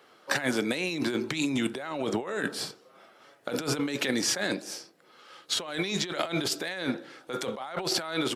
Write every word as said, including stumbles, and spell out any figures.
kinds of names and beating you down with words. That doesn't make any sense. So I need you to understand that the Bible's telling us